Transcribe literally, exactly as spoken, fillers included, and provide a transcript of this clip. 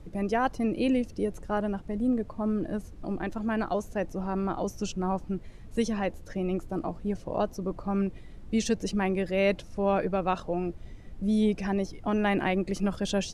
Stipendiatin Elif, die jetzt gerade nach Berlin gekommen ist, um einfach mal eine Auszeit zu haben, mal auszuschnaufen, Sicherheitstrainings dann auch hier vor Ort zu bekommen. Wie schütze ich mein Gerät vor Überwachung? Wie kann ich online eigentlich noch recherchieren?